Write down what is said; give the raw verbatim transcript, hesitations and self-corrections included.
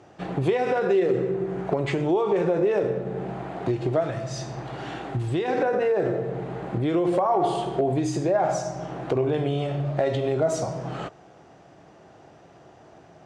Verdadeiro. Continuou verdadeiro? Equivalência. Verdadeiro. Virou falso ou vice-versa? Probleminha é de negação.